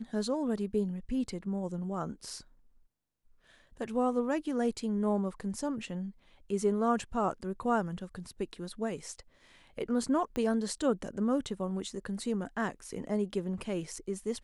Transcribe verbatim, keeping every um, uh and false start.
has already been repeated more than once. That while the regulating norm of consumption is in large part the requirement of conspicuous waste, it must not be understood that the motive on which the consumer acts in any given case is this